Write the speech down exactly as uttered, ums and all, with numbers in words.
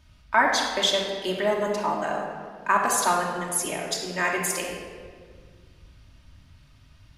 Archbishop Gabriel Montalvo, Apostolic Nuncio to the United States.